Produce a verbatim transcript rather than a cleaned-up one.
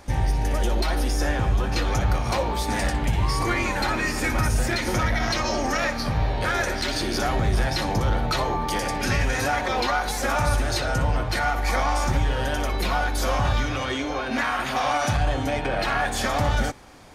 Your wifey say I'm looking like a whole snap. Green hundreds in my safe, I got old racks. Bitches always asking where the coke at. Living like a rock star. Smash out on a cop car. Sweeter than a pot tar. You know you are not hard. I didn't make the hot charge.